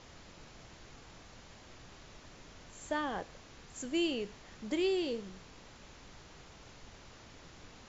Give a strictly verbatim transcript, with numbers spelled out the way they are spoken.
сад цвит дрель